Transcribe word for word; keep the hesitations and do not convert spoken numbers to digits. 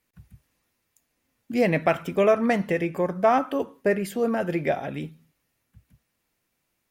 Viene particolarmente ricordato per i suoi madrigali.